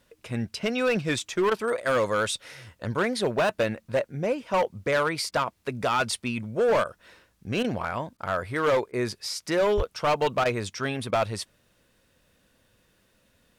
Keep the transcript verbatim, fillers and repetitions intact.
continuing his tour through Arrowverse, and brings a weapon that may help Barry stop the Godspeed War. Meanwhile, our hero is still troubled by his dreams about his